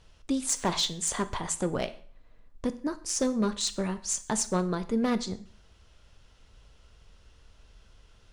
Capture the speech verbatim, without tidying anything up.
These fashions have passed away, but not so much perhaps as one might imagine.